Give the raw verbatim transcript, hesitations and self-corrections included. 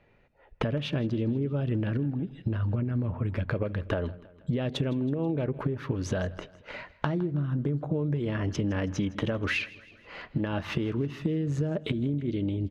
tarashangiremu ibaare na rumwe nangwa n'amahuri gakaba gatarimu. Yakira munonga arikwefuuza ati ayibambe enkombe yange nagiitira busha, nafeerwa efeeza eyimbire ni